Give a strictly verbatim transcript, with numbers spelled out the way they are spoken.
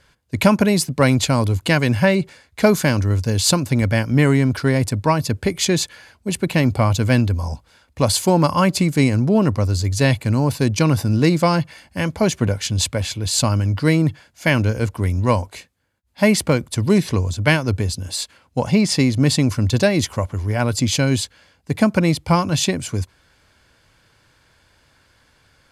The company's the brainchild of Gavin Hay, co-founder of the Something About Miriam creator Brighter Pictures, which became part of Endemol, plus former I T V and Warner Brothers exec and author Jonathan Levi and post-production specialist Simon Green, founder of Green Rock. Hay spoke to Ruth Laws about the business, what he sees missing from today's crop of reality shows, the company's partnerships with